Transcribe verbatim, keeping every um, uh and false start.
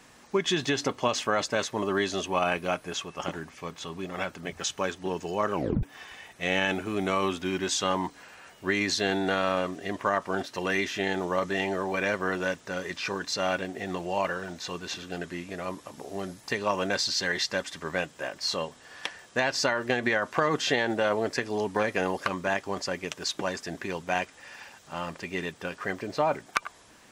which is just a plus for us. That's one of the reasons why I got this with one hundred foot, so we don't have to make a splice below the water. And who knows, due to some reason, uh, improper installation, rubbing, or whatever, that uh, it shorts out in, in the water. And so this is going to be, you know, I'm, I'm going to take all the necessary steps to prevent that. So that's our going to be our approach, and uh, we're going to take a little break, and then we'll come back once I get this spliced and peeled back um, to get it uh, crimped and soldered.